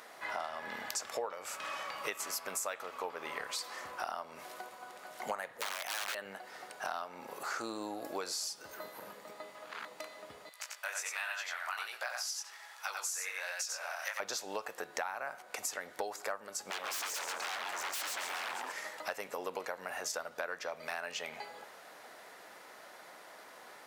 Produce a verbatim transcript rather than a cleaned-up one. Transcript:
um, supportive. It's, it's been cyclic over the years. Um, when I, when I add in um, who was, I'd say, managing our money best, I would say that uh, if I just look at the data, considering both governments have made mistakes, I think the Liberal government has done a better job managing